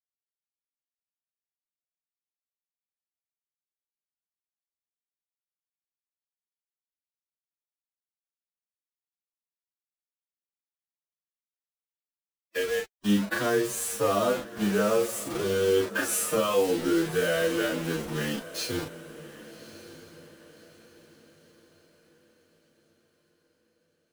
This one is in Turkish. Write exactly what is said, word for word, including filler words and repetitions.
Evet, birkaç saat biraz e, kısa oldu değerlendirme için.